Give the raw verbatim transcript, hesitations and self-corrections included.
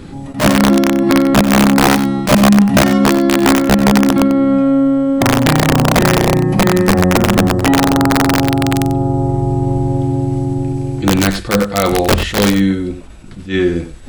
In the next part, I will show you the